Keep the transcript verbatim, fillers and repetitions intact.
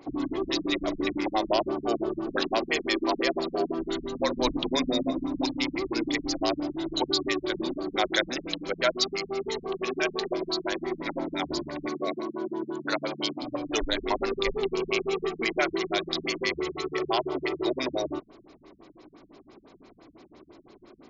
इससे अपने माँ बाप को बुढ़ापे में पाया हो और वो दोनों उसी भी उनके साथ उससे जरूर न करने की वजह से रागी अब्दुल रहमान बेटा पिताजी आप दोनों